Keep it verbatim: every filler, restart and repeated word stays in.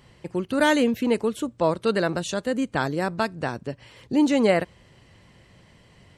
culturali e infine col supporto dell'Ambasciata d'Italia a Baghdad. L'ingegner